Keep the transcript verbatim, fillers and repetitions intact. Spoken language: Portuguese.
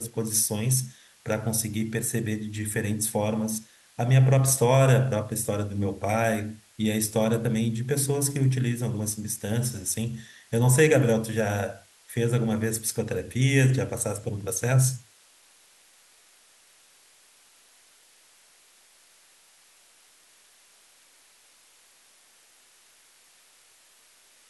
posições para conseguir perceber de diferentes formas a minha própria história, a própria história do meu pai e a história também de pessoas que utilizam algumas substâncias, assim. Eu não sei, Gabriel, tu já fez alguma vez psicoterapia, já passaste por um processo?